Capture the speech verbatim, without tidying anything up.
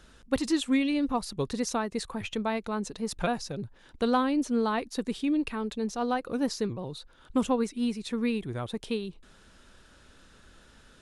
But it is really impossible to decide this question by a glance at his person. The lines and lights of the human countenance are like other symbols, not always easy to read without a key.